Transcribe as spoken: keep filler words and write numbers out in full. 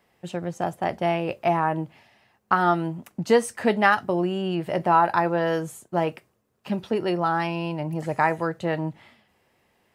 service us that day, and um, just could not believe and thought I was like completely lying. And he's like, I worked in